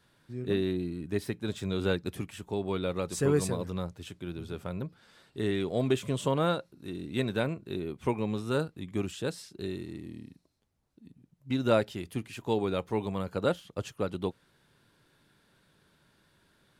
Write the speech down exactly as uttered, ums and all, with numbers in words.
Ee, destekler için de özellikle Türk İşi Kovboylar Radyo seve Programı seve. adına teşekkür ediyoruz efendim. Ee, on beş gün sonra e, yeniden e, programımızda e, görüşeceğiz. E, bir dahaki Türk İşi Kovboylar programına kadar Açık Radyo